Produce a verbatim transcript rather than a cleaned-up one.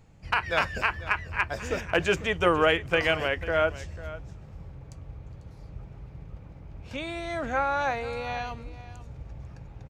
No, no. I just need the right thing on my crotch. Here I am.